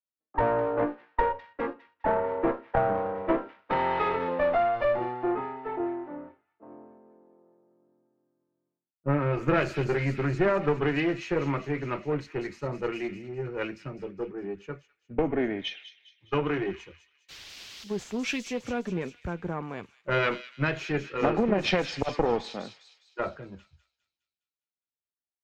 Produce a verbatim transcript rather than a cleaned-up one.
Здравствуйте, дорогие друзья, добрый вечер. Матвей Конопольский, Александр Леви. Александр, добрый вечер. Добрый вечер. Добрый вечер. Вы слушаете фрагмент программы. Э, значит, Могу э, начать с вопроса? Да, конечно.